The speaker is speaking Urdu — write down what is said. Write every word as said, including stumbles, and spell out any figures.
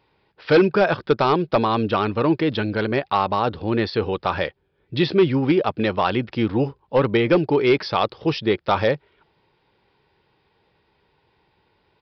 فلم کا اختتام تمام جانوروں کے جنگل میں آباد ہونے سے ہوتا ہے، جس میں یووی اپنے والد کی روح اور بیگم کو ایک ساتھ خوش دیکھتا ہے